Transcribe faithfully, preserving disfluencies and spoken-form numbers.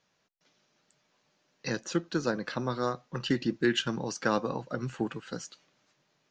Er zückte seine Kamera und hielt die Bildschirmausgabe auf einem Foto fest.